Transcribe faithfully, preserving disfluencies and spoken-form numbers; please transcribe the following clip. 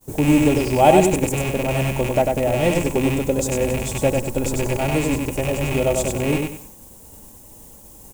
Colindo los usuarios, porque estem en permanent contacte amb ells, recollim totes les seves necessitats, totes les seves demandes i el que fem és millorar el servei